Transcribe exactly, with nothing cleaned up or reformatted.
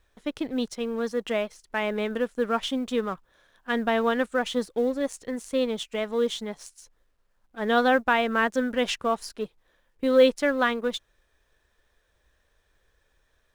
The significant meeting was addressed by a member of the Russian Duma and by one of Russia's oldest and sanest revolutionists, another by Madame Breshkovsky, who later languished